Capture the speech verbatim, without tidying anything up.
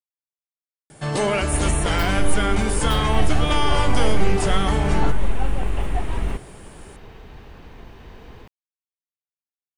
Oh, that's the sights and sounds of London town.